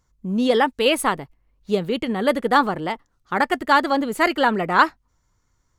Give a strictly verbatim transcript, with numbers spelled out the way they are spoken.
நீயெல்லாம் பேசாத. என் வீட்டு நல்லதுக்கு தான் வரல, அடக்கத்துக்காவது வந்து விசாரிக்கலாம்லடா.